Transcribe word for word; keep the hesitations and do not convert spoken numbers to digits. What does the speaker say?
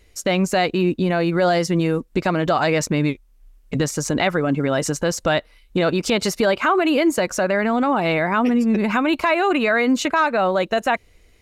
things that you, you know, you realize when you become an adult. I guess maybe this isn't everyone who realizes this, but you know, you can't just be like, how many insects are there in Illinois, or how many, how many coyote are in Chicago? Like that's actually